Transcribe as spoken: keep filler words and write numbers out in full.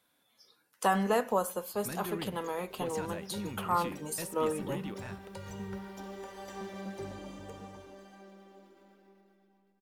Dunlap was the first African American woman to be crowned Miss Florida.